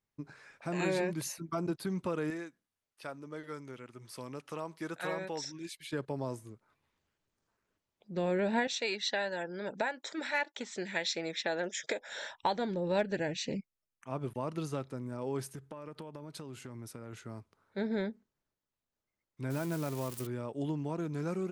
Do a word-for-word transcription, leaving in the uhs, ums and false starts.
Hem rejim Evet. düşsün ben de tüm parayı kendime gönderirdim sonra. Trump geri Trump Evet. olduğunda hiçbir şey yapamazdı. Doğru. Her şeyi ifşa ederdim değil mi? Ben tüm herkesin her şeyini ifşa ederim. Çünkü adamda vardır her şey. Abi vardır zaten ya. O istihbarat o adama çalışıyor mesela şu an. Hı hı. Neler neler vardır ya. Oğlum var ya neler